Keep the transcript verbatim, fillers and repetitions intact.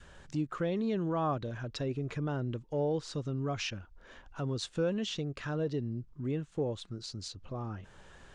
The Ukrainian Rada had taken command of all southern Russia and was furnishing Kaledin reinforcements and supply.